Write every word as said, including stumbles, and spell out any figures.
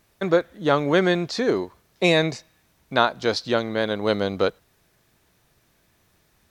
but young women too. And not just young men and women, but